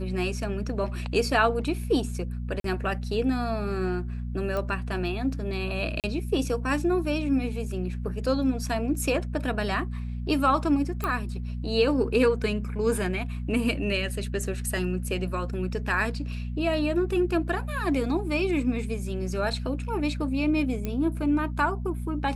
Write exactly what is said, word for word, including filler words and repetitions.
né? Isso é muito bom. Isso é algo difícil. Por exemplo, aqui no, no meu apartamento, né? É difícil. Eu quase não vejo meus vizinhos, porque todo mundo sai muito cedo para trabalhar e volta muito tarde. E eu, eu tô inclusa, né? Nessas pessoas que saem muito cedo e voltam muito tarde. E aí eu não tenho tempo para nada. Eu não vejo os meus vizinhos. Eu acho que a última vez que eu vi a minha vizinha foi no Natal, que eu fui bater